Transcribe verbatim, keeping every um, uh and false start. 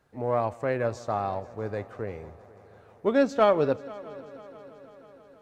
more Alfredo style with a cream. We're going to start with a